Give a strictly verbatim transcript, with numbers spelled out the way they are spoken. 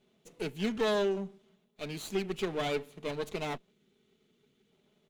if you go and you sleep with your wife, then what's going to happen?